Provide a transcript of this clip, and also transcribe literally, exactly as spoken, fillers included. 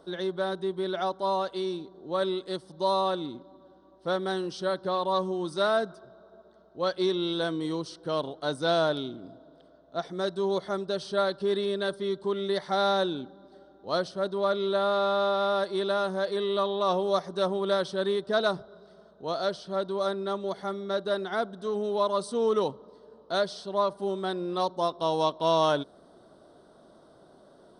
العباد بالعطاء والإفضال، فمن شكره زاد وإن لم يشكر أزال. أحمده حمد الشاكرين في كل حال، وأشهد أن لا إله إلا الله وحده لا شريك له، وأشهد أن محمدًا عبده ورسوله أشرف من نطق وقال.